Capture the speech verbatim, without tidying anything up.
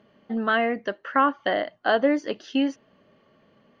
admired the prophet, others accused